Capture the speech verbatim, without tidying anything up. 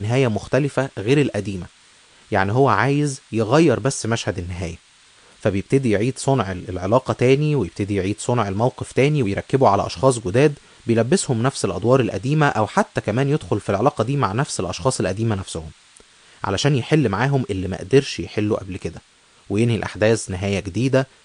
نهاية مختلفة غير القديمة، يعني هو عايز يغير بس مشهد النهاية، فبيبتدي يعيد صنع العلاقة تاني ويبتدي يعيد صنع الموقف تاني ويركبه على أشخاص جداد بيلبسهم نفس الأدوار القديمة، أو حتى كمان يدخل في العلاقة دي مع نفس الأشخاص القديمة نفسهم علشان يحل معاهم اللي ما قدرش يحله قبل كده، وينهي الأحداث نهاية جديدة